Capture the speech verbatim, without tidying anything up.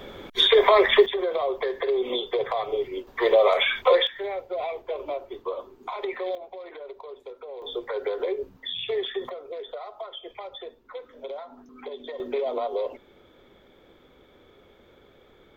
Se fac și celelalte trei mii de familii prin oraș. Își creează alternativă. Adică un boiler costă două sute de lei și își încălzește apa și face cât vrea pe cheltuiala lor.